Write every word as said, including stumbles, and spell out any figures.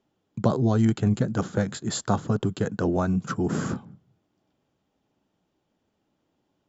But while you can get the facts, it's tougher to get the one truth.